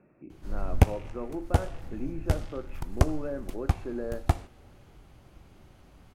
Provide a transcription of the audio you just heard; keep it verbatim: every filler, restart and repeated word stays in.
Na wobzoru pak bliža so ćmowe mróčele.